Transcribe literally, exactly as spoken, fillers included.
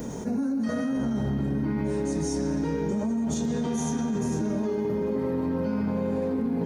세상이 너무 재밌었어.